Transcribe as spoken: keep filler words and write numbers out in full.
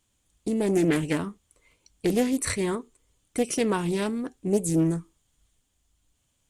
Imane Merga, et l'Érythréen Tekle Mariam Medine.